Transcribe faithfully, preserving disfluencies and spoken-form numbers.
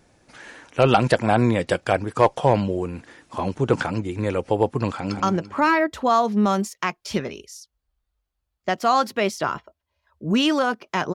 แล้วหลังจากนั้นเนี่ยจากการวิเคราะห์ข้อมูลของผู้ต้องขังหญิงเนี่ยเราพบว่าผู้ต้องขังหญิง On the prior twelve months activities, that's all it's based off of. We look at